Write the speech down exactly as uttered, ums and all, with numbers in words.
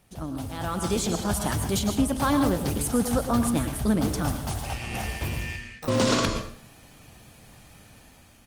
Only. Add-ons, additional plus tax, additional fees apply on delivery. Excludes foot-long snacks. Limited time.